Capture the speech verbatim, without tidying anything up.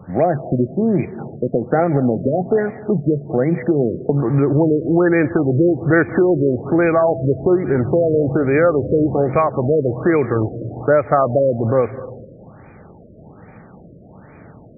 Rush to the scene. What they found when they got there was just plain scary. When it went into the ditch, their children slid off the seat and fell into the other seat on top of other children. That's how bad the bus was.